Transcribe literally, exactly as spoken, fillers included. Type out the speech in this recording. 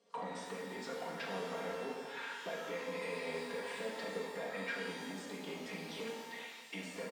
constantly is a control variable, but then uh, the third type of data entry instigating here is the